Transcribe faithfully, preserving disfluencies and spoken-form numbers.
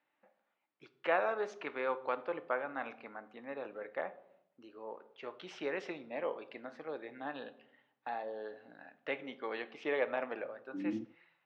Y cada vez que veo cuánto le pagan al que mantiene la alberca, digo, yo quisiera ese dinero y que no se lo den al, al técnico, yo quisiera ganármelo. Entonces,